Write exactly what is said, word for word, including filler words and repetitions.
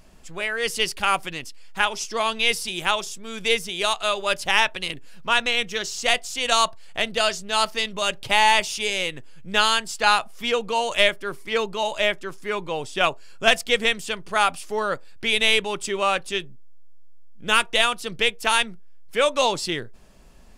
Where is his confidence? How strong is he? How smooth is he? Uh-oh, what's happening? My man just sets it up and does nothing but cash in. Non-stop field goal after field goal after field goal. So let's give him some props for being able to, uh, to knock down some big-time field goals here.